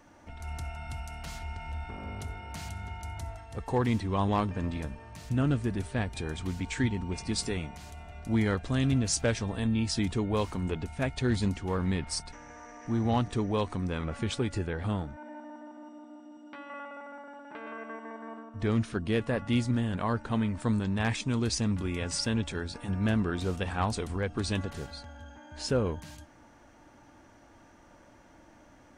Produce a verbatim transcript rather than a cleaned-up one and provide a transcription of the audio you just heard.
According to Al-Ogbundian, none of the defectors would be treated with disdain. We are planning a special N E C to welcome the defectors into our midst. We want to welcome them officially to their home. Don't forget that these men are coming from the National Assembly as senators and members of the House of Representatives. So,